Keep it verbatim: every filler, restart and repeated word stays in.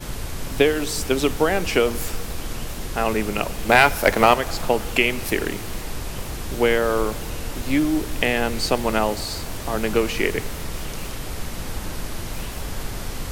There's there's a branch of, I don't even know, math, economics called game theory, where you and someone else are negotiating.